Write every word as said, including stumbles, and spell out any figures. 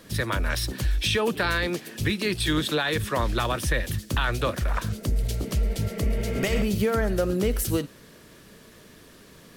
semanas. Showtime V J Chus live from La Barcet, Andorra. Baby, you're in the mix with